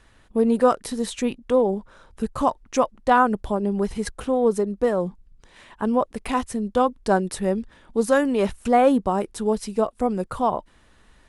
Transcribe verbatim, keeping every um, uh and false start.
When he got to the street door, the cock dropped down upon him with his claws and bill, and what the cat and dog done to him was only a flay bite to what he got from the cock.